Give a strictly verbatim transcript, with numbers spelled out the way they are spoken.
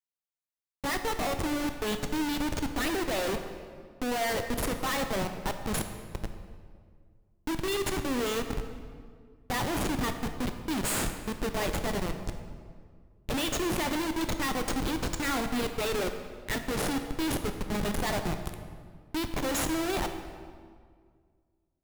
Krakow ultimately needed to find a way for the survival of this. He came to believe that was to have complete peace with the white settlement. In eighteen seventy, he traveled to each town he had raided and pursued peace with the northern settlement. He personally